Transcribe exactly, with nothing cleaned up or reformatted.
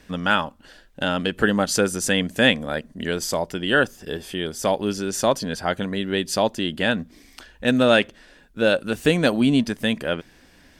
the Mount, um, it pretty much says the same thing. Like, you're the salt of the earth. If your salt loses its saltiness, how can it be made salty again? And the like, the the thing that we need to think of